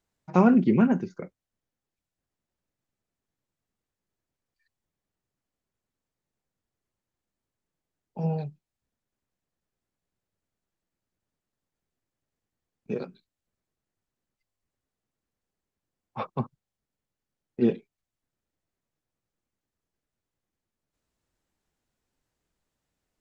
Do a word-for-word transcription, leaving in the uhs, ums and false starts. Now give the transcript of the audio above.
Ketahuan gimana tuh, Kak? Oh, ya. Iya.